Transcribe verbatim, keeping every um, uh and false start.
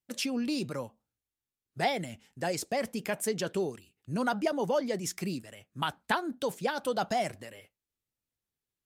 un libro. Bene, da esperti cazzeggiatori, non abbiamo voglia di scrivere, ma tanto fiato da perdere.